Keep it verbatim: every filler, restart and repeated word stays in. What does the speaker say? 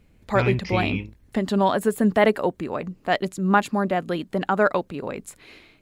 partly nineteen to blame. Fentanyl is a synthetic opioid that is much more deadly than other opioids.